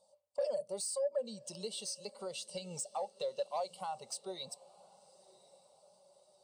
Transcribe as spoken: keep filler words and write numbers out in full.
Wait a minute, there's so many delicious licorice things out there that I can't experience.